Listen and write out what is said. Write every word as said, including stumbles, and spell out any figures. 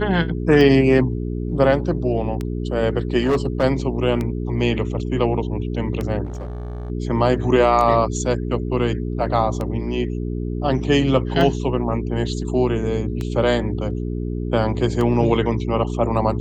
È veramente buono, cioè, perché io se penso pure a, a me, le offerte di lavoro sono tutte in presenza, semmai pure a Sì. sette otto ore da casa, quindi anche il Mhm. costo per mantenersi fuori è differente, cioè, anche se uno vuole Sì. continuare a fare una